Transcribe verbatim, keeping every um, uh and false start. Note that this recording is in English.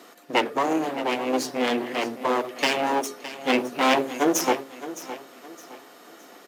The boy and the Englishman had bought camels and fine horses.